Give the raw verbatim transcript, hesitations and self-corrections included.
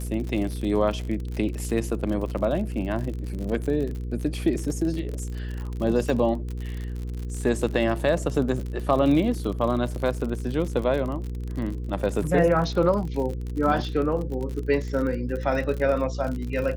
ser intenso. E eu acho que tem, sexta também eu vou trabalhar, enfim, ai, vai, ser, vai ser difícil esses dias. Mas vai ser bom. Sexta tem a festa, você de... falando nisso, falando nessa festa, você decidiu? Você vai ou não? Hum, na festa de sexta? É, eu acho que eu não vou. Eu acho que eu não vou, tô pensando ainda. Eu falei com aquela nossa amiga, ela